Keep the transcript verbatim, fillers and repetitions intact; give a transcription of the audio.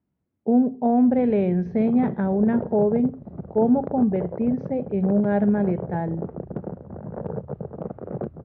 Un hombre le enseña a una joven cómo convertirse en un arma letal.